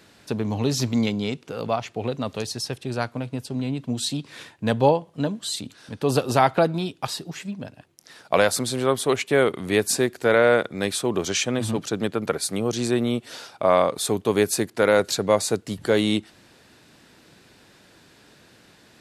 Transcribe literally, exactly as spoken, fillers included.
by mohly změnit váš pohled na to, jestli se v těch zákonech něco měnit musí nebo nemusí. My to základní asi už víme, ne? Ale já si myslím, že tam jsou ještě věci, které nejsou dořešeny, mm-hmm. jsou předmětem trestního řízení. A jsou to věci, které třeba se týkají